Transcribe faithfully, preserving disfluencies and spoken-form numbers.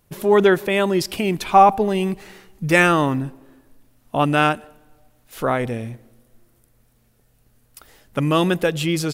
for their families came toppling down on that Friday. The moment that Jesus